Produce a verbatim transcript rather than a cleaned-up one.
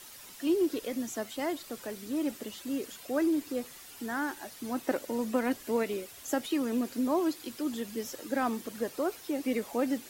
В клинике Эдна сообщает, что к Альбьери пришли школьники на осмотр лаборатории. Сообщила им эту новость и тут же без грамма подготовки переходит